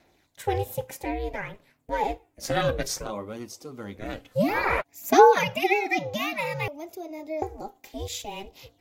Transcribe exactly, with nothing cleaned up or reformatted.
twenty-six thirty-nine. What? It's a little bit slower, but it's still very good. Yeah. So I did it again, and I went to another location.